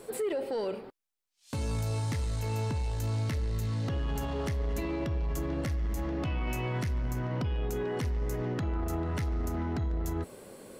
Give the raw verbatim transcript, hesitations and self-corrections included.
zero four.